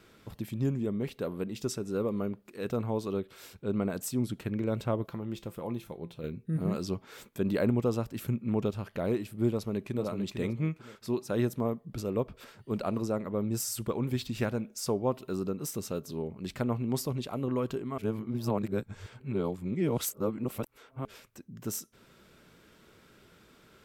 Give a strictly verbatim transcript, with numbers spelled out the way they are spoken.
auch definieren, wie er möchte. Aber wenn ich das halt selber in meinem Elternhaus oder in meiner Erziehung so kennengelernt habe, kann man mich dafür auch nicht verurteilen. Mhm. Ja, also wenn die eine Mutter sagt, ich finde einen Muttertag geil, ich will, dass meine Kinder das daran nicht denken, so sage ich jetzt mal ein bisschen salopp, und andere sagen, aber mir ist es super unwichtig, ja dann so what, also dann ist das halt so. Und ich kann doch, muss doch nicht andere Leute immer, das